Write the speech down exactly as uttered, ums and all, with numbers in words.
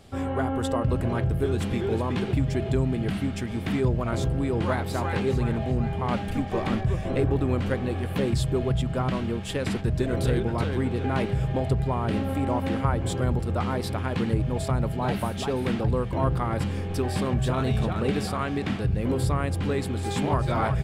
Rappers start looking like the village people. I'm the putrid doom in your future you feel when I squeal. Raps out the alien womb pod pupa. I'm able to impregnate your face, spill what you got on your chest at the dinner table. I breed at night, multiply and feed off your hype. Scramble to the ice to hibernate, no sign of life. I chill in the lurk archives till some Johnny come late assignment in the name of science plays Mister Smart Guy.